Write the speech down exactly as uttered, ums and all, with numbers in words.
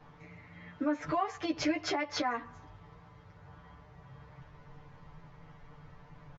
Московский чу-ча-ча.